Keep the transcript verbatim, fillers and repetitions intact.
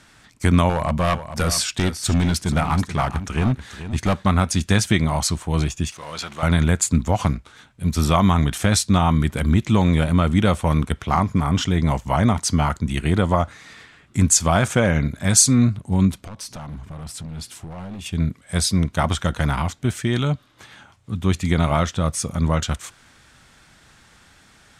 Genau, aber das steht zumindest in der Anklage drin. Ich glaube, man hat sich deswegen auch so vorsichtig geäußert, weil in den letzten Wochen im Zusammenhang mit Festnahmen, mit Ermittlungen ja immer wieder von geplanten Anschlägen auf Weihnachtsmärkten die Rede war. In zwei Fällen, Essen und Potsdam, war das zumindest voreilig. In Essen gab es gar keine Haftbefehle durch die Generalstaatsanwaltschaft.